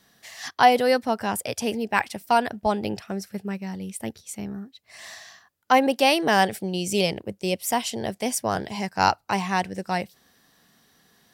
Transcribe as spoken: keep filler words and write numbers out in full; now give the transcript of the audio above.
I adore your podcast. It takes me back to fun bonding times with my girlies. Thank you so much. I'm a gay man from New Zealand with the obsession of this one hookup I had with a guy